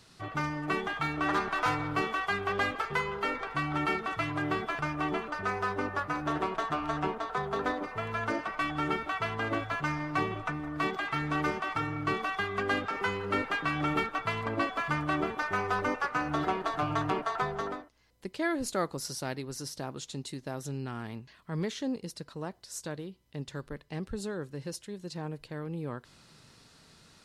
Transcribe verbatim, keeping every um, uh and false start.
The Cara Historical Society was established in two thousand nine. Our mission is to collect, study, interpret, and preserve the history of the town of Cairo, New York,